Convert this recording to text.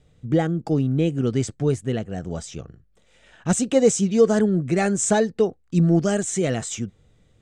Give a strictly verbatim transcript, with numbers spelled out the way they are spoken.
blanco y negro después de la graduación. Así que decidió dar un gran salto y mudarse a la ciudad.